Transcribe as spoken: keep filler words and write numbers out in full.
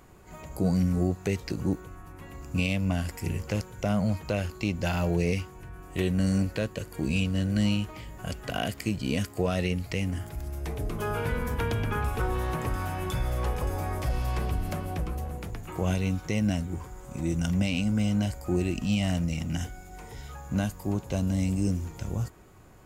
Ku'u petu'u nge makir tata'un tahti dawe renung tatakuina nei ataque ya cuarentena. Cuarentena gu idina me me na kuri iane na nakuta na ngun tawa